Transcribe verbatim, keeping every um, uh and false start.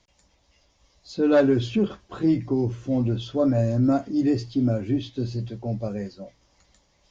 Cela le surprit qu'au fond de soi-même il estimât juste cette comparaison.